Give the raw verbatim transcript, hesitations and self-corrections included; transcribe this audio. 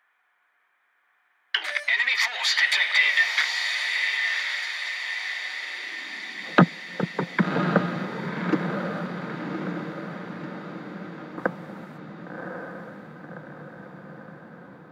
Enemy force detected.